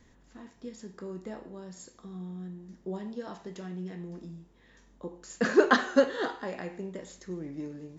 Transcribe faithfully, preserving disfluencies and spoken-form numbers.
five years ago that was on one year after joining M O E !oops! I I think that's too revealing